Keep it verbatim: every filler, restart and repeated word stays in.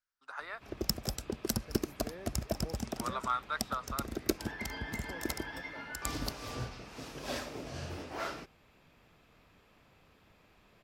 ده حقيقة؟ ولا ما عندكش اثار؟